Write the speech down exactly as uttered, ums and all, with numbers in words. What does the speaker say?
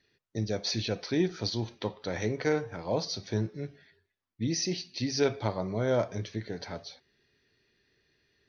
In der Psychiatrie versucht Doktor Henke herauszufinden, wie sich diese Paranoia entwickelt hat.